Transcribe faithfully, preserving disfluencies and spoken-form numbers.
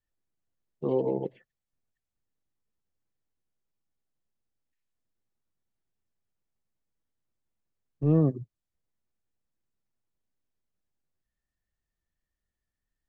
तो हम्म।